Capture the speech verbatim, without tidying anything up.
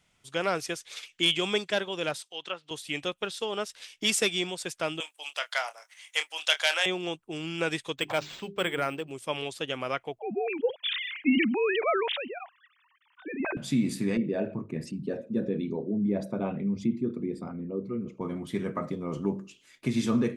ganancias y yo me encargo de las otras doscientas personas y seguimos estando en Punta Cana. En Punta Cana hay un ho- una discoteca súper grande, muy famosa, llamada Coco. Sí, sería ideal porque así ya, ya te digo, un día estarán en un sitio, otro día estarán en el otro y nos podemos ir repartiendo los grupos. Que si son de